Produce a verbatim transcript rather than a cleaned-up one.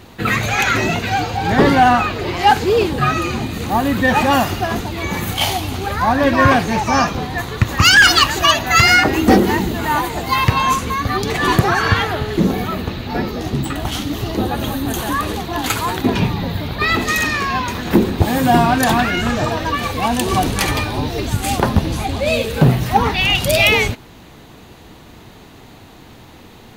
Nella. Allez, descends. Allez, Nella, descends. Nella, allez, allez, Nella. Allez, allez.